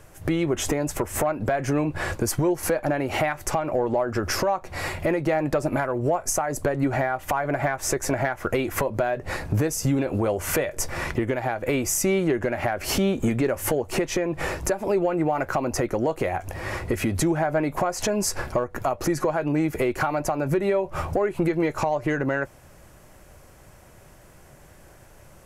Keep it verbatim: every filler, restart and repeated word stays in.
B, which stands for front bedroom. This will fit on any half ton or larger truck. And again, it doesn't matter what size bed you have, five and a half, six and a half, or eight foot bed, this unit will fit. You're gonna have A C, you're gonna have heat, you get a full kitchen. Definitely one you wanna come and take a look at. If you do have any questions, or uh, please go ahead and leave a comment on the video, or you can give me a call here at American